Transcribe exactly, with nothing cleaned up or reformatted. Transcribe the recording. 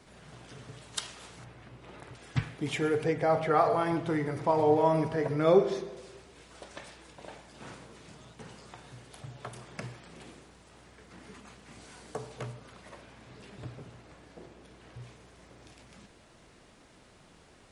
Be sure to take out your outline so you can follow along and take notes.